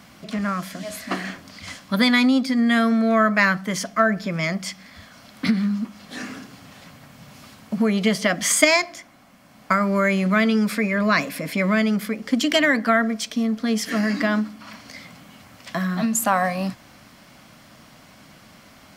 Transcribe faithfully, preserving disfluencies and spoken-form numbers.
Make an offer. Yes, ma'am. Well, then I need to know more about this argument. Were you just upset, or were you running for your life? If you're running for, could you get her a garbage can, please, for her gum? Uh, I'm sorry.